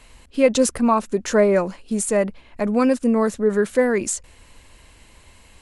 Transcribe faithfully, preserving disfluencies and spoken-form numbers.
He had just come off the trail, he said, at one of the North River ferries.